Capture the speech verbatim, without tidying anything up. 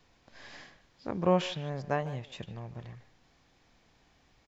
заброшенное здание в чернобыле